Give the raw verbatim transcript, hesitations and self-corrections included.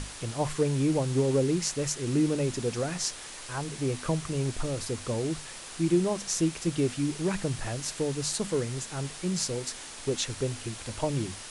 in offering you on your release this illuminated address and the accompanying purse of gold, we do not seek to give you recompense for the sufferings and insults which have been heaped upon you.